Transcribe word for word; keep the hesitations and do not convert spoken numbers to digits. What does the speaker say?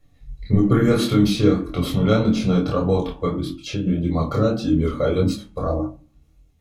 Мы приветствуем всех, кто с нуля начинает работу по обеспечению демократии и верховенства права.